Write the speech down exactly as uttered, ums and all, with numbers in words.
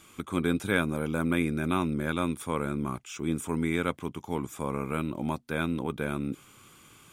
kunde en tränare lämna in en anmälan före en match och informera protokollföraren om att den och den